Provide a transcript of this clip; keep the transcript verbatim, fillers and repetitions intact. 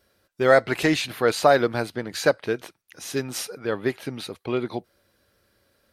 Their application for asylum has been accepted since they are victims of political